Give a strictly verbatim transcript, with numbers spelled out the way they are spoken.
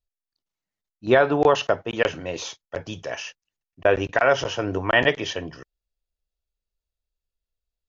Hi ha dues capelles més, petites, dedicades a Sant Domènec i Sant Josep.